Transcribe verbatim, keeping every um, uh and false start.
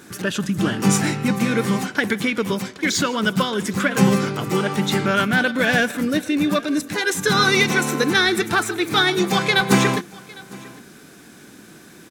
Specialty blends. You're beautiful, hyper capable. You're so on the ball, it's incredible. I wanna pitch you, but I'm out of breath from lifting you up on this pedestal. You're dressed to the nines, impossibly fine. You walking up, worship.